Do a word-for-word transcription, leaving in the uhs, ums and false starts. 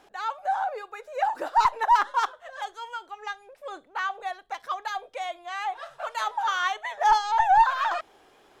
ดำน้ำอยู่ไปเที่ยวกันนะแล้วก็แบบกำลังฝึกดำไงแต่เขาดำเก่งไงเขาดำหายไปเลย